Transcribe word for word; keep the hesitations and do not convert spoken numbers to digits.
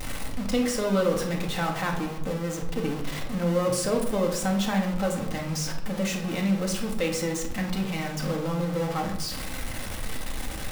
It takes so little to make a child happy that it is a pity, in a world so full of sunshine and pleasant things, that there should be any wistful faces, empty hands, or lonely little hearts.